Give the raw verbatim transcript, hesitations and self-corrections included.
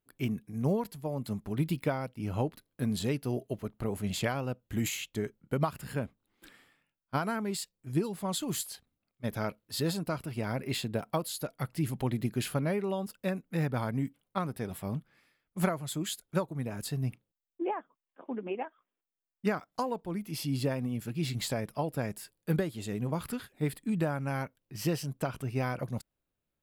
In Noord woont een politica die hoopt een zetel op het provinciale plus te bemachtigen. Haar naam is Wil van Soest. Met haar zesentachtig jaar is ze de oudste actieve politicus van Nederland en we hebben haar nu aan de telefoon. Mevrouw van Soest, welkom in de uitzending. Ja, goedemiddag. Ja, alle politici zijn in verkiezingstijd altijd een beetje zenuwachtig. Heeft u daar na zesentachtig jaar ook nog